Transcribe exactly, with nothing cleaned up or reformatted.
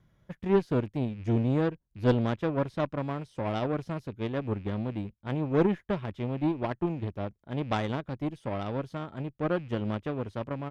राष्ट्रीय सर्ती ज्युनियर जल्माच्या वर्सा प्रमाण सोळा वर्सां सकयल्या भुरग्यां मदीं आनी वरिश्ठ हाचे मदीं वांटून घेतात आनी बायलां खातीर सोळा वर्सां आनी परत जल्माच्या वर्सा प्रमाण